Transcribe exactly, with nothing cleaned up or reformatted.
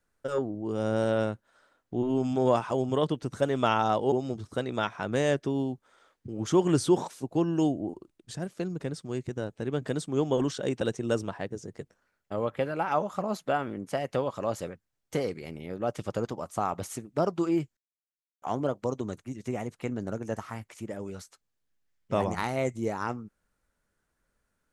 و... وم- ومراته بتتخانق مع امه، بتتخانق مع حماته، وشغل سخف كله. مش عارف فيلم كان اسمه ايه كده، تقريبا كان اسمه يوم ملوش اي تلاتين لازمه، حاجه زي كده. هو كده، لا هو خلاص بقى من ساعة، هو خلاص يا باشا تعب يعني، دلوقتي فترته بقت صعبة، بس برضه ايه، عمرك برضه ما تجي تيجي عليه في كلمة ان الراجل ده ضحك كتير قوي يا اسطى. يعني طبعا. عادي يا عم.